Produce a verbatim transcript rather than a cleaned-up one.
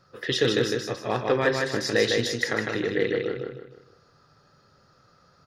Official list of authorized translations currently available.